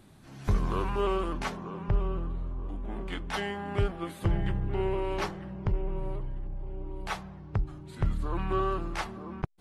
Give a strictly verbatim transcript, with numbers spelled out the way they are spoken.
Alamam, bugün gittiğinde sanki bu. Siz zaman